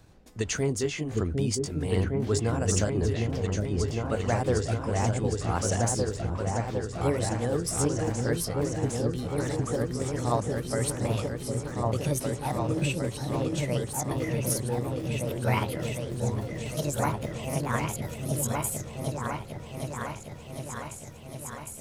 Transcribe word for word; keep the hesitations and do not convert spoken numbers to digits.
The transition from beast to man was not a sudden event, but rather a gradual process. There is no single person who can be unequivocally called the first man, because the evolution of human traits occurs smoothly and gradually. It is like the paradox of physics.